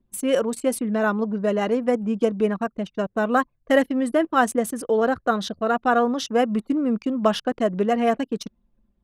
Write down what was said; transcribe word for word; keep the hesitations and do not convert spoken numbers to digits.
Rusiya sülh məramlı qüvvələri və digər beynəlxalq təşkilatlarla tərəfimizdən fasiləsiz olaraq danışıqlar aparılmış və bütün mümkün başqa tədbirlər həyata keçirilmiş.